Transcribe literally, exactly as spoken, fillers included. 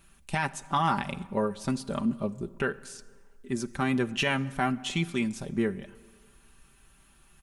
Cat's eye, or sunstone of the Turks, is a kind of gem found chiefly in Siberia.